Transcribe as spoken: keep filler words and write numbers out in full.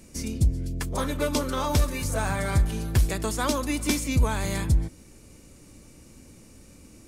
Wọ́n ní pé mo náwó bí Sàràkí, yàtọ̀ sáwọn bí T C Wire.